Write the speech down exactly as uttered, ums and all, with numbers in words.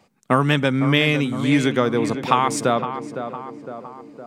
I remember many years ago there was a pastor